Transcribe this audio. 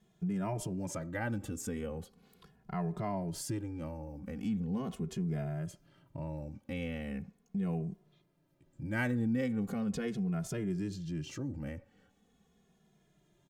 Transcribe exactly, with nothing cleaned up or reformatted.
Then also, once I got into sales, I recall sitting um, and eating lunch with two guys. Um, and, you know, not in a negative connotation when I say this, this is just true, man.